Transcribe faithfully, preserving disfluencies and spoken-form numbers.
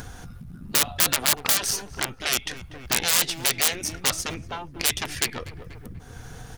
After the work is complete, the image begins a simple gated figure.